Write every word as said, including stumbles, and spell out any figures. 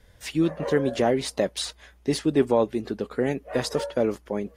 Few intermediary steps, this would evolve into the current best of twelve point